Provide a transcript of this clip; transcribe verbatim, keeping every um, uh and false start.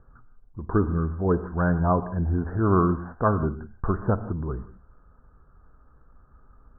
The prisoner's voice rang out, and his hearers started perceptibly.